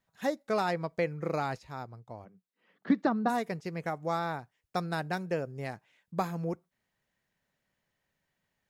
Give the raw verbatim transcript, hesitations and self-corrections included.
ให้กลายมาเป็นราชามังกรคือจำได้กันใช่ไหมครับว่าตำนานดั้งเดิมเนี่ยบาฮามุท